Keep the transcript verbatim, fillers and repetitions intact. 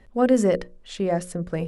"What is it?" she asked simply.